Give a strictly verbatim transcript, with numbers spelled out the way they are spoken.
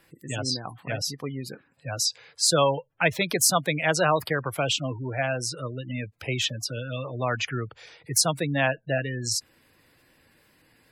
is yes. email. Right? Yes. People use it. Yes. So I think it's something, as a healthcare professional who has a litany of patients, a, a large group, it's something that, that is